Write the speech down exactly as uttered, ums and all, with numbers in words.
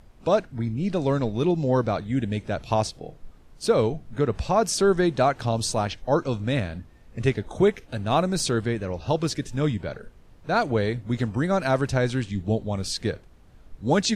But we need to learn a little more about you to make that possible. So go to podsurvey.com slash artofman and take a quick anonymous survey that will help us get to know you better. That way we can bring on advertisers you won't want to skip. Once you